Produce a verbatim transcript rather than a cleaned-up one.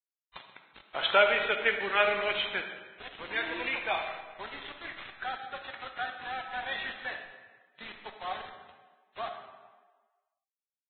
A šta vi sa tim bunarom hoćete? Od njegov lika. Oni su ti, kako će to taj reži sve? Ti ispopali? Pa.